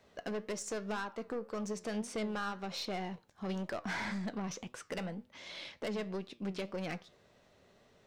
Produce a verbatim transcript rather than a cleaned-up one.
vypisovat, jakou konzistenci má vaše hovínko, váš exkrement. Takže buď, buď jako nějaký